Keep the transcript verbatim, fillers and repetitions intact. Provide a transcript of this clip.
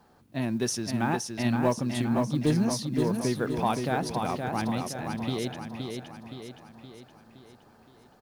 And this is and Matt, this is and Matt, welcome and to Monkey Business, Monkey your Business, favorite your podcast, podcast about primates and P H.